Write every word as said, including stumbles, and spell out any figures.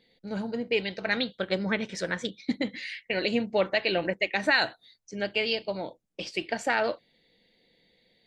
no es un impedimento para mí, porque hay mujeres que son así, que no les importa que el hombre esté casado, sino que diga como, estoy casado,